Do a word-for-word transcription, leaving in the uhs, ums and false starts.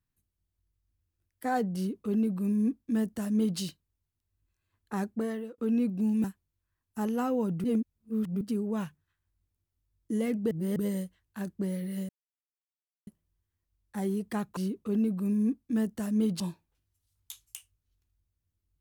Káàdì onígun mẹ́ta méjì, àpẹẹrẹ onígun mẹ́ta aláwọ̀ dúdú méjì wà lẹ́gbẹ̀gbẹ́ àpẹẹrẹ àyíká káàdì onígun mẹ́ta méjì kan.